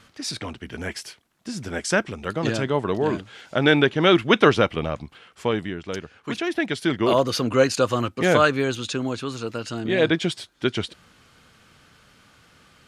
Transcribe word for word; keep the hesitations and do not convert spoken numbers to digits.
this is going to be the next. This is the next Zeppelin. They're going to yeah. take over the world. Yeah. And then they came out with their Zeppelin album five years later, which, which I think is still good. Oh, there's some great stuff on it, but yeah. five years was too much, was it, at that time? Yeah, yeah. they just, they just.